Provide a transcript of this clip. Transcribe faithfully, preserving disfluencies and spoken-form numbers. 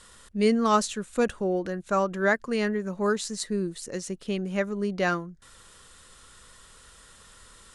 Min lost her foothold and fell directly under the horses' hooves as they came heavily down.